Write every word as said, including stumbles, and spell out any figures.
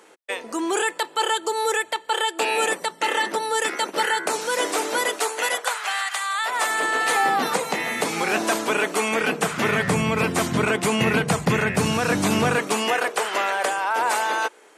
गुम्मुर टप्पर गुम्मुर टप्पर गुम्मुर टप्पर गुम्मुर टप्पर गुम्मुर गुम्मुर गुम्मुर गुम्मुर टप्पर गुम्मुर टप्पर गुम्मुर टप्पर गुम्मुर टप्पर गुम्मुर गुम्मुर गुम्मुर